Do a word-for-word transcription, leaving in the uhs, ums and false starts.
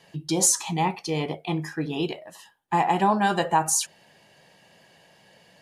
disconnected and creative. I, I don't know that that's